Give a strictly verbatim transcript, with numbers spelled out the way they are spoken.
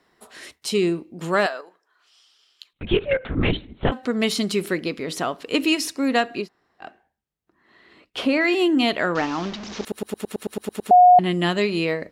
to grow. Give your permission, self permission to forgive yourself. If you screwed up, you screwed up. Carrying it around in another year